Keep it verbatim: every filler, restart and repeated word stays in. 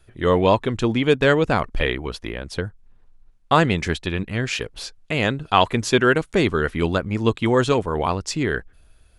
"You're welcome to leave it there without pay," was the answer. "I'm interested in airships, and I'll consider it a favor if you'll let me look yours over while it's here."